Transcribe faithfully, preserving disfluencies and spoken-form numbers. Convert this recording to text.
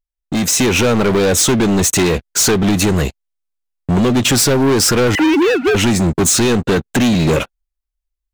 и все жанровые особенности соблюдены. Многочасовое сражение «Жизнь пациента» триллер.